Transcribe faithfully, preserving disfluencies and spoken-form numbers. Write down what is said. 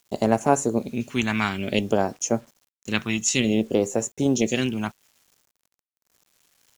È la fase in cui la mano e il braccio della posizione di ripresa spinge creando una